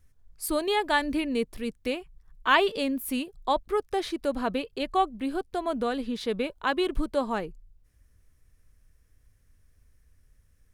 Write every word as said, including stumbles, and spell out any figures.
সোনিয়া গান্ধীর নেতৃত্বে আইএনসি অপ্রত্যাশিতভাবে একক বৃহত্তম দল হিসেবে আবির্ভূত হয়।